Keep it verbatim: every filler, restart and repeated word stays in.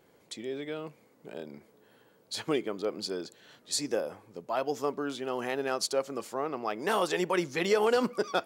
two days ago, and somebody comes up and says, "Do you see the the Bible thumpers, you know, handing out stuff in the front?" I'm like, "No, is anybody videoing them?"